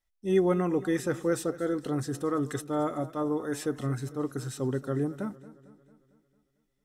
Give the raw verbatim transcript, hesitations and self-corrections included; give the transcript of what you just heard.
Y bueno, lo que hice fue sacar el transistor al que está atado ese transistor que se sobrecalienta.